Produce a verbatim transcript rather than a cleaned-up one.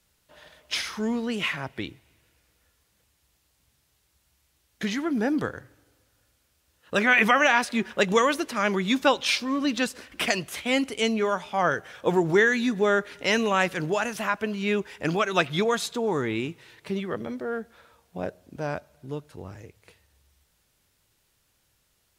Truly happy. Could you remember? Like if I were to ask you, like where was the time where you felt truly just content in your heart over where you were in life and what has happened to you and what, like your story, can you remember what that looked like?